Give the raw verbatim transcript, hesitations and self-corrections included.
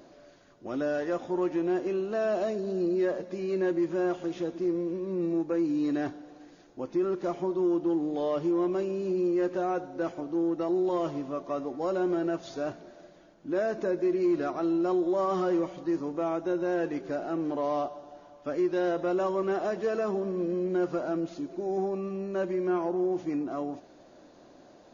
ولا يخرجن إلا أن يأتين بفاحشة مبينة وتلك حدود الله ومن يتعد حدود الله فقد ظلم نفسه لا تدري لعل الله يحدث بعد ذلك أمرا فإذا بلغن أجلهن فأمسكوهن بمعروف أو